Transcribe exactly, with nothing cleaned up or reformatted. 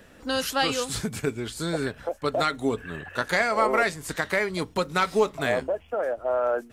Ну, свою. Что, что, что, подноготную. Какая вам разница, какая у нее подноготная? Большая.